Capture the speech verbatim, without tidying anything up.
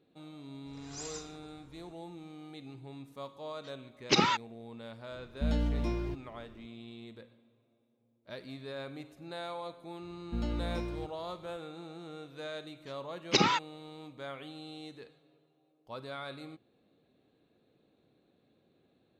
منذر منهم فقال الكافرون هذا شيء عجيب أإذا متنا وكنا ترابا ذلك رجع بعيد قد علم